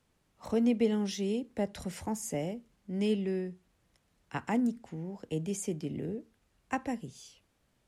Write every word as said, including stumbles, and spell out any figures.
René Bélanger, peintre français, né le à Hagnicourt et décédé le à Paris.